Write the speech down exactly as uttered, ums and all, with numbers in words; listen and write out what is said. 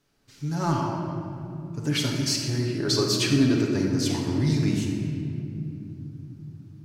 No, but there's nothing scary here, so let's tune into the thing that's really